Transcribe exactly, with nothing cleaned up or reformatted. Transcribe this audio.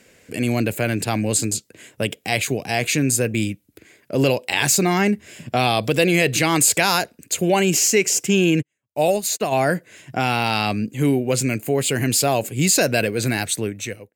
anyone defending Tom Wilson's like actual actions, that'd be a little asinine. Uh, but then you had John Scott, twenty sixteen All-Star, um, who was an enforcer himself. He said that it was an absolute joke.